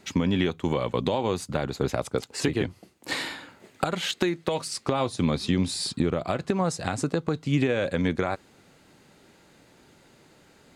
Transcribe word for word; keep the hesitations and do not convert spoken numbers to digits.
Išmani Lietuva vadovas Darius Verseckas. Sveiki. Ar štai toks klausimas jums yra artimas? Esate patyrę emigraciją?